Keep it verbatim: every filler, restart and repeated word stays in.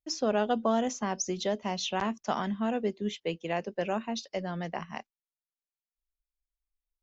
سراغ بار سبزیجاتش رفت تا آنها را به دوش بگیرد و به راهش ادامه دهد.